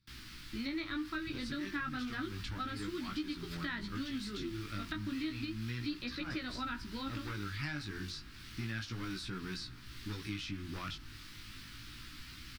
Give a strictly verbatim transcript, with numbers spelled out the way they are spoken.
nene am fawi e dow tabangal ora suudi didi kuftaaji joni joni o takkondirdi di e feccere oras goto weather hazards the National Weather Service will issue watch